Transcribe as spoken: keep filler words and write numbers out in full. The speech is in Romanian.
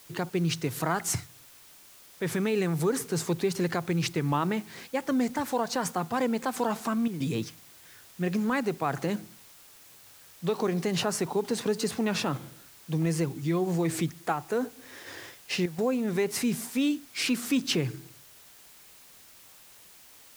ca pe niște frați, pe femeile în vârstă, sfătuiește-le ca pe niște mame. Iată metafora aceasta, apare metafora familiei. Mergând mai departe, doi Corinteni șase cu optsprezece spune așa, Dumnezeu, eu voi fi tată și voi veți fi fii și fiice.